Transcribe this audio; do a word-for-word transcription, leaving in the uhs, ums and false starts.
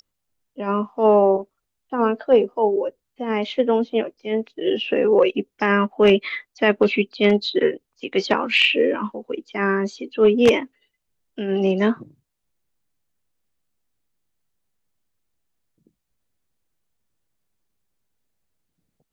然后上完课以后，我在市中心有兼职，所以我一般会再过去兼职几个小时，然后回家写作业。嗯，你呢？